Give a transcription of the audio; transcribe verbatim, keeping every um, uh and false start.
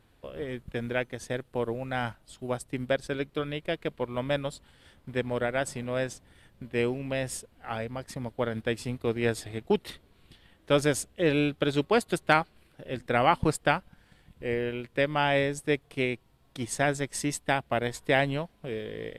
eh, tendrá que ser por una subasta inversa electrónica que por lo menos demorará, si no es de un mes a máximo cuarenta y cinco días se ejecute. Entonces el presupuesto está, el trabajo está, el tema es de que quizás exista para este año, eh,